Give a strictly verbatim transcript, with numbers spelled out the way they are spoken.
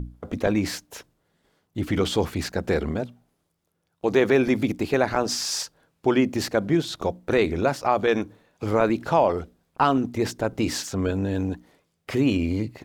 kapitalist i filosofiska termer. Och det är väldigt viktigt, hela hans politiska budskap präglas av en radikal antistatism, en, en krig